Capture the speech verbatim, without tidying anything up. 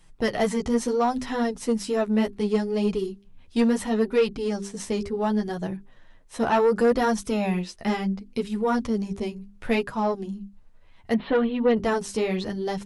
But as it is a long time since you have met the young lady, you must have a great deal to say to one another. So I will go downstairs, and if you want anything, pray call me." And so he went downstairs and left